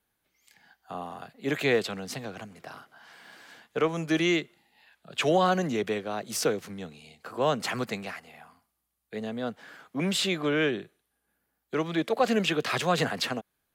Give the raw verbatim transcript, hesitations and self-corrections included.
어, 이렇게 저는 생각을 합니다. 여러분들이 좋아하는 예배가 있어요. 분명히 그건 잘못된 게 아니에요. 왜냐하면 음식을 여러분들이 똑같은 음식을 다 좋아하진 않잖아요.